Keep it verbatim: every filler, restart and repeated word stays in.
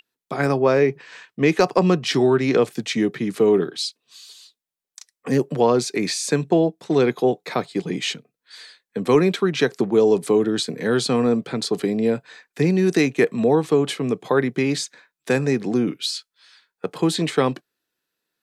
by the way, make up a majority of the G O P voters. It was a simple political calculation. In voting to reject the will of voters in Arizona and Pennsylvania, they knew they'd get more votes from the party base than they'd lose. Opposing Trump